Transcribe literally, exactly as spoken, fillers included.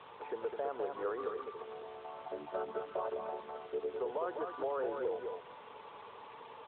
in the family Muriel. In terms of body, it is the largest moray eel.